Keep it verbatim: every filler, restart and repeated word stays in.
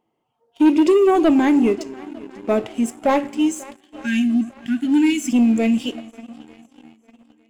He didn't know the man yet, but his practice I would recognize him when he